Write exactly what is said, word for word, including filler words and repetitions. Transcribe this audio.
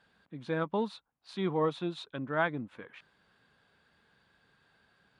Examples: seahorses and dragonfish.